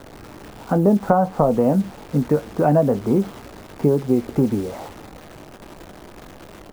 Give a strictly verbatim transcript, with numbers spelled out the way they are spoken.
and then transfer them into to another dish filled with P B S.